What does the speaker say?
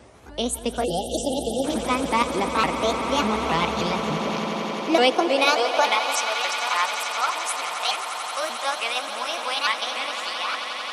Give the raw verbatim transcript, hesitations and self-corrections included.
Este collar me encanta la parte de amarrar en la cintura. Lo he combinado con accesorios dorados o un toque de muy buena energía.